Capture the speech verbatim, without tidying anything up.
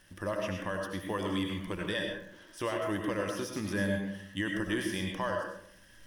production parts before we even put it in. So after we put our systems in, you're producing parts.